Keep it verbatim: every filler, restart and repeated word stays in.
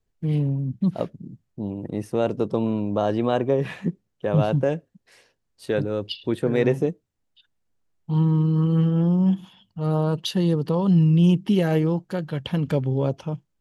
हम्म। अब हम्म, इस बार तो तुम बाजी मार गए। क्या बात है। चलो अब पूछो मेरे अच्छा। से। हम्म, अच्छा ये बताओ नीति आयोग का गठन कब हुआ था?